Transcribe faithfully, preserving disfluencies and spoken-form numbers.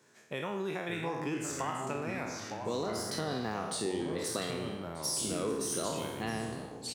They don't really have any more good spots to land. Well, let's turn now to explaining snow itself and